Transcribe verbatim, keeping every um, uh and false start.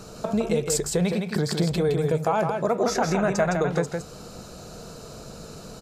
अपनी एक्स यानी कि क्रिस्टीन की वेडिंग का कार्ड और अब उस शादी में अचानक डॉक्टर